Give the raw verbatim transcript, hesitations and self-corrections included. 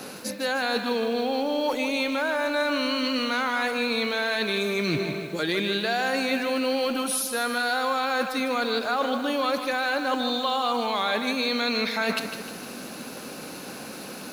ازدادوا إيمانا مع إيمانهم ولله جنود السماوات والأرض وكان الله عليما حكيما